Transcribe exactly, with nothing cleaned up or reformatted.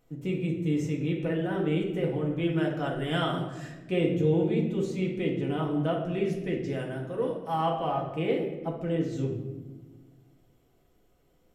ਕੀਤੀ ਸੀਗੀ ਪਹਿਲਾਂ ਵੀ ਤੇ ਹੁਣ ਵੀ मैं कर रहा कि जो भी तुसी भेजना हुंदा प्लीज़ भेजिया ना करो, आप आके अपने ज़ूम